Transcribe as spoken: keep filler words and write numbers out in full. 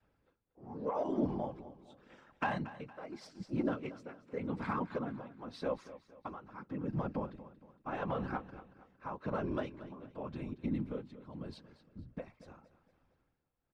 role models. And it's, you know, it's that thing of how can I make myself, I'm unhappy with my body, I am unhappy, how can I make my body, in inverted commas, better?